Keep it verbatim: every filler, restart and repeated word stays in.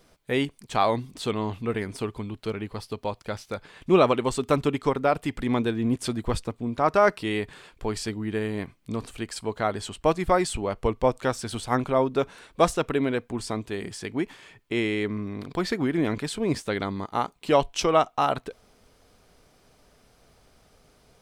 Ehi, hey, ciao, sono Lorenzo, il conduttore di questo podcast. Nulla, volevo soltanto ricordarti prima dell'inizio di questa puntata che puoi seguire Notflix vocale su Spotify, su Apple Podcast e su SoundCloud. Basta premere il pulsante segui e um, puoi seguirmi anche su Instagram a chiocciola art